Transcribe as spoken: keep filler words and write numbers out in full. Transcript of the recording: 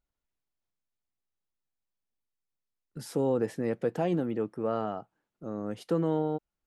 そうですね、やっぱりタイの魅力は、うん、人の